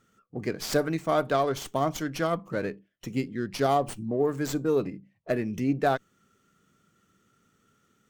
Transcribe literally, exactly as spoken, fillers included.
will get a seventy-five dollars sponsored job credit to get your jobs more visibility at Indeed dot com.